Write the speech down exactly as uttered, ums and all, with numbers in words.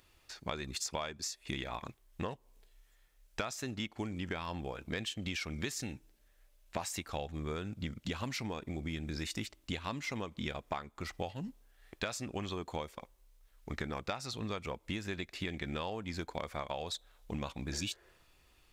weiß ich nicht, zwei bis vier Jahren. Ne? Das sind die Kunden, die wir haben wollen. Menschen, die schon wissen, was sie kaufen wollen, die, die haben schon mal Immobilien besichtigt, die haben schon mal mit ihrer Bank gesprochen. Das sind unsere Käufer. Und genau das ist unser Job. Wir selektieren genau diese Käufer raus und machen Besichtigungen.